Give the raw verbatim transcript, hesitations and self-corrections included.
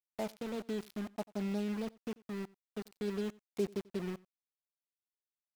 special edition of a nameless recruit for Silly's Digital.